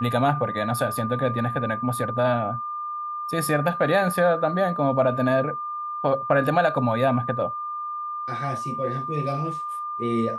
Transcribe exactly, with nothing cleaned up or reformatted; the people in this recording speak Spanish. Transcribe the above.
explica más porque, no sé, siento que tienes que tener como cierta, sí, cierta experiencia también como para tener, po- para el tema de la comodidad más que todo. Ajá, sí, por ejemplo, digamos, eh,